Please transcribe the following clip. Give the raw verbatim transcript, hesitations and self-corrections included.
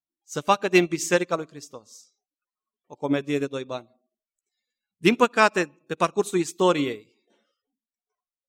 să facă din Biserica lui Hristos o comedie de doi bani. Din păcate, pe parcursul istoriei,